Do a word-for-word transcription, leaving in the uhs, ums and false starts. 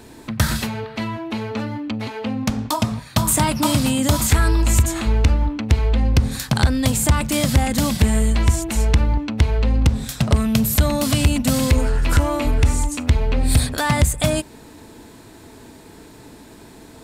Zeig mir, wie du tanzt, und ich sag dir, wer du bist. Und so wie du guckst, weiß ich.